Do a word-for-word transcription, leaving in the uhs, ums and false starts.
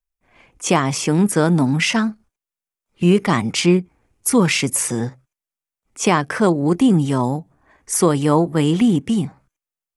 甲雄则农商，予感之，作是辞。甲克无定由，所由为利病。